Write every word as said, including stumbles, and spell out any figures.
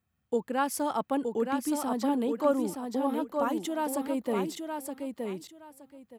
ओकरा सँ अपन ओटीपी साझा नहि करू। ओ अहाँक पाई चोरा सकैत अछि।